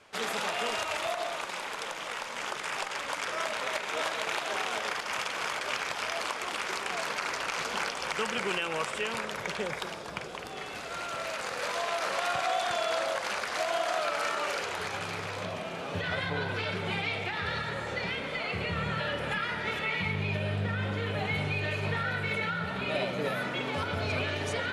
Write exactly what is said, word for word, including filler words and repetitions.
Добрый гуня можете.